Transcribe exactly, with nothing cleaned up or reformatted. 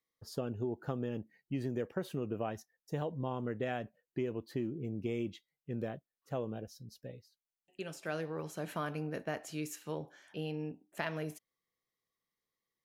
son who will come in using their personal device to help mom or dad be able to engage in that telemedicine space. In Australia, we're also finding that that's useful in families